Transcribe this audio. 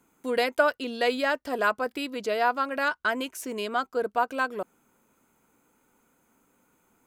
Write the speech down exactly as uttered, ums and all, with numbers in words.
फुडें तो इल्लैया थलापथी विजया वांगडा आनीक सिनेमा करपाक लागलो.